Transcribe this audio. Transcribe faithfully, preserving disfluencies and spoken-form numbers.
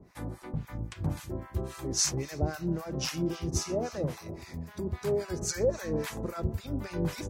e se ne vanno a giro insieme tutte le sere fra bimbe in discoteca.